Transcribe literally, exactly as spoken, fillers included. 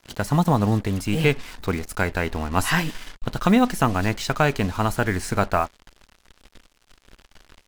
きた様々な論点について取り扱いたいと思います。はい、また亀脇さんがね、記者会見で話される姿、